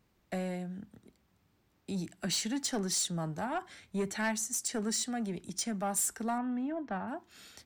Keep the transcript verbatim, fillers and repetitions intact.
e, aşırı çalışmada yetersiz çalışma gibi içe baskılanmıyor da